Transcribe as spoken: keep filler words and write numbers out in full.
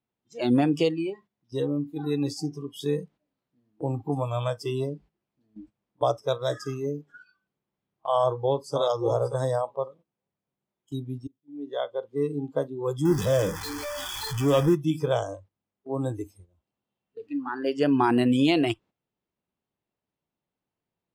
MM के लिए JMM के लिए निश्चित रूप से उनको मनाना चाहिए, बात करना चाहिए। और बहुत सारा उदाहरण है यहाँ पर कि बीजेपी में जाकर के इनका जो वजूद है जो अभी दिख रहा है वो नहीं दिखेगा। लेकिन मान लीजिए माननीय नहीं